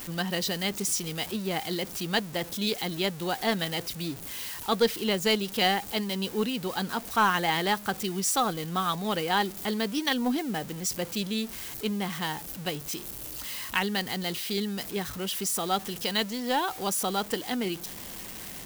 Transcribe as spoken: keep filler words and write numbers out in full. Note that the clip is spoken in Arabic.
المهرجانات السينمائية التي مدت لي اليد وآمنت بي. أضف إلى ذلك أنني أريد أن أبقى على علاقة وصال مع مونريال، المدينة المهمة بالنسبة لي، إنها بيتي. علما أن الفيلم يخرج في الصالات الكندية والصالات الأمريكية.